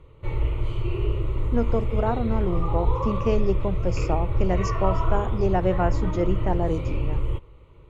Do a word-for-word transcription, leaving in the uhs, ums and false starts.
Lo torturarono a lungo, finché egli confessò che la risposta gliel'aveva suggerita la regina.